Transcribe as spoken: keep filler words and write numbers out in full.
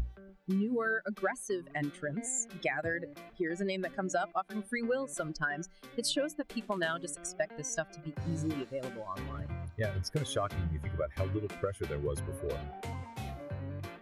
newer, aggressive entrants gathered. Here's a name that comes up, offering free will sometimes. It shows that people now just expect this stuff to be easily available online. Yeah, it's kind of shocking when you think about how little pressure there was before.